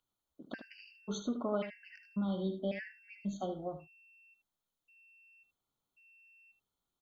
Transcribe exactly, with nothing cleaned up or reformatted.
gustuko egiten zaigu.